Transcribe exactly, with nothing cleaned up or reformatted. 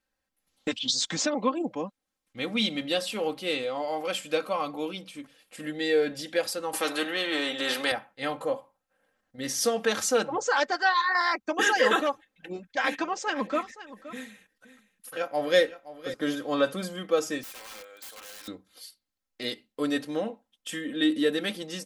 Et tu sais ce que c'est un gorille ou pas? Mais oui, mais bien sûr, ok. En, en vrai, je suis d'accord, un gorille, tu, tu lui mets euh, dix personnes en face de lui, et il est jmère. Et encore. Mais cent personnes. Comment ça? Attends, attends, attends, comment ça et encore? Ah, comment ça et encore? Frère, en vrai, parce que je- on l'a tous vu passer sur, le- sur les réseaux. Et honnêtement, tu, les- il y a des mecs qui disent